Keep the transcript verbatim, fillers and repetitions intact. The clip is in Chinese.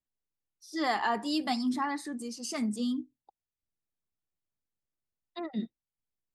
是呃，第一本印刷的书籍是圣经。嗯，